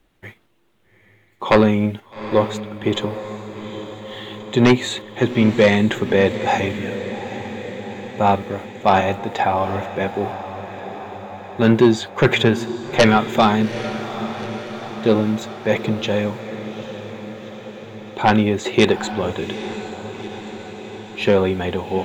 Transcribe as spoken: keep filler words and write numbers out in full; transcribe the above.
Colleen lost a petal. Denise has been banned for bad behaviour. Barbara fired the Tower of Babel. Linda's cricketers came out fine. Dylan's back in jail. Pania's head exploded. Shirley made a hawk.